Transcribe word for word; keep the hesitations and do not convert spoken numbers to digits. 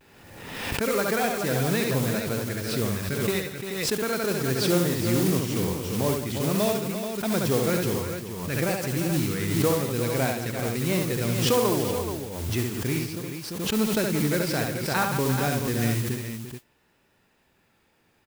Però la grazia non è come la trasgressione, perché se per la trasgressione di uno solo molti sono morti, a maggior ragione la grazia di Dio e il dono della grazia proveniente da un solo uomo, Gesù Cristo, sono stati riversati abbondantemente